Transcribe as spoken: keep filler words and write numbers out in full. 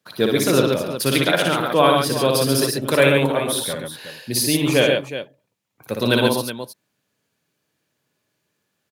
Chtěl bych se zeptat, co říkáš na aktuální situaci mezi Ukrajinou a Ruskem? Myslím, že tato nemoc